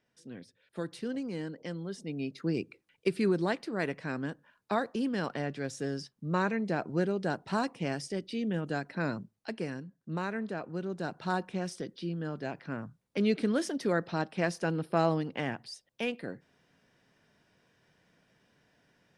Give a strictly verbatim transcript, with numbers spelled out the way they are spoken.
listeners for tuning in and listening each week. If you would like to write a comment, our email address is modern dot whittle dot podcast at gmail dot com. Again, modern dot whittle dot podcast at gmail dot com. And you can listen to our podcast on the following apps: Anchor,